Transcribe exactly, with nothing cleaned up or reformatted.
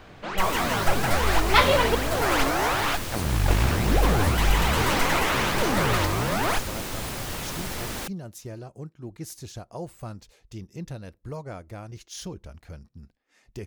Finanzieller und logistischer Aufwand, den Internetblogger gar nicht schultern könnten. Der